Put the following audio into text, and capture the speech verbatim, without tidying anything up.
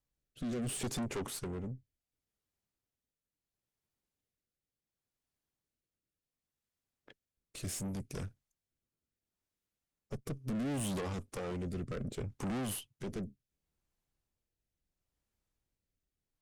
Nusret'ini çok severim. Kesinlikle. Hatta blues da hatta öyledir bence. Blues ya da